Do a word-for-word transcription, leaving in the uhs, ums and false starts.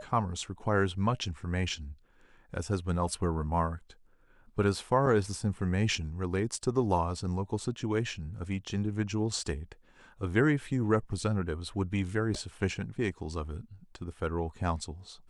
commerce requires much information, as has been elsewhere remarked, but as far as this information relates to the laws and local situation of each individual state, a very few representatives would be very sufficient vehicles of it to the federal councils.